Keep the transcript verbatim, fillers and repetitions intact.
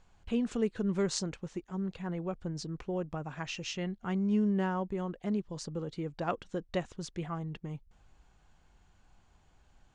Painfully conversant with the uncanny weapons employed by the Hashashin, I knew now beyond any possibility of doubt that death was behind me.